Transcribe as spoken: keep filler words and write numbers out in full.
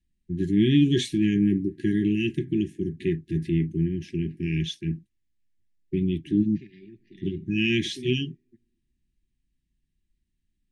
Di dovresti dare una bucherellata con la forchetta, tipo, no? Sulle paste. Quindi tu la pasta,